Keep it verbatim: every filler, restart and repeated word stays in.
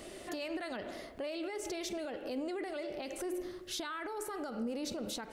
കേന്ദ്രങ്ങൾ, റെയിൽവേ സ്റ്റേഷനുകൾ എന്നിവിടങ്ങളിൽ എക്സൈസ് ഷാഡോ സംഘം നിരീക്ഷണം ശക്തി